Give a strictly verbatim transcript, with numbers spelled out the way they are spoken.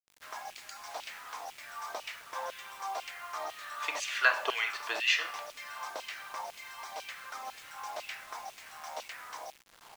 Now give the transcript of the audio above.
Fix flat toe into position.